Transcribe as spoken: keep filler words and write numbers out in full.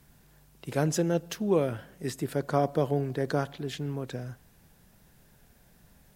Die ganze Natur ist die Verkörperung der göttlichen Mutter.